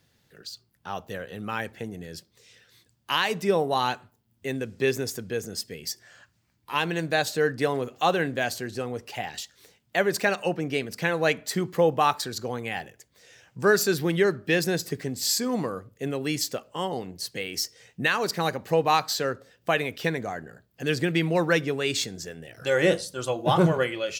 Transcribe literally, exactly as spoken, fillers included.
out there, in my opinion, is I deal a lot in the business to business space. I'm an investor dealing with other investors dealing with cash. It's kind of open game. It's kind of like two pro boxers going at it. Versus when you're business to consumer in the lease to own space, now it's kind of like a pro boxer fighting a kindergartner. And there's going to be more regulations in there. There is. There's a lot more regulations.